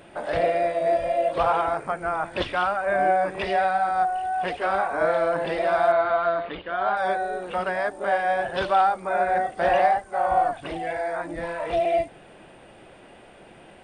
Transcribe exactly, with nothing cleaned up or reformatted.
Bahana hika hiya hika hiya hika karepe va me peko hiya